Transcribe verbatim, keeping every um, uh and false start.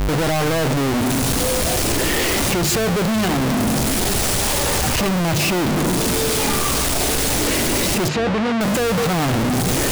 that I love you. He said to him, tend my sheep. He said to him the third time,